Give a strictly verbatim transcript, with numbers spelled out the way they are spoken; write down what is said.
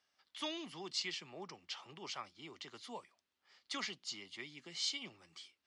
宗族其实某种程度上也有这个作用，就是解决一个信用问题。